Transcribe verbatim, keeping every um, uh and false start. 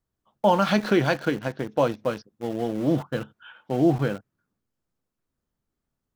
哦，那还可以还可以还可以，不好意思不好意思，我我误会了我误会了。